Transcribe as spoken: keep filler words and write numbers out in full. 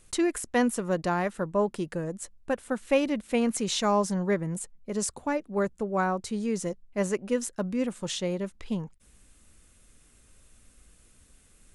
Too expensive a dye for bulky goods, but for faded fancy shawls and ribbons, it is quite worth the while to use it, as it gives a beautiful shade of pink.